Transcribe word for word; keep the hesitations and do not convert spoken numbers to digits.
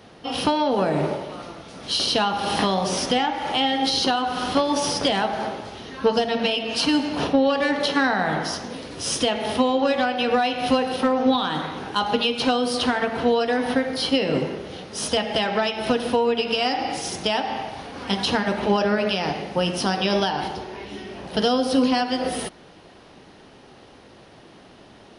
Forward. Shuffle step and shuffle step. We're going to make two quarter turns. Step forward on your right foot for one. Up on your toes, turn a quarter for two. Step that right foot forward again. Step and turn a quarter again. Weights on your left. For those who haven't